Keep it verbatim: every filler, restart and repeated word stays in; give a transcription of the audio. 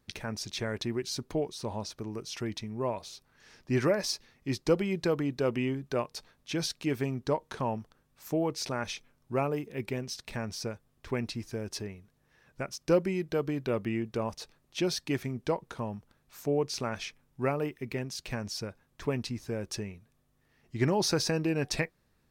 cancer charity which supports the hospital that's treating Ross. The address is www.justgiving.com forward slash rally against cancer 2013. That's www.justgiving.com forward slash rally against cancer 2013. You can also send in a text